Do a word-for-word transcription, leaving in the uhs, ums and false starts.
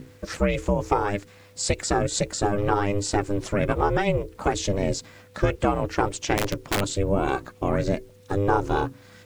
three four five, six zero six zero nine seven three. But my main question is, could Donald Trump's change of policy work, or is it another